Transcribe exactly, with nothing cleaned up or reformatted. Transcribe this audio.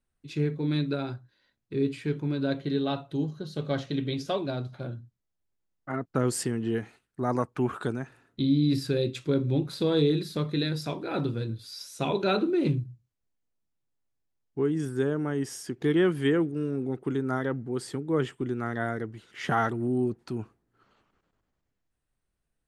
te recomendar. Eu ia te recomendar aquele La Turca, só que eu acho que ele é bem salgado, cara. Ah, tá, eu sei onde é. Lala Turca, né? Isso, é tipo, é bom que só ele, só que ele é salgado, velho. Salgado mesmo. Pois é, mas eu queria ver algum, alguma culinária boa, assim. Eu gosto de culinária árabe. Charuto.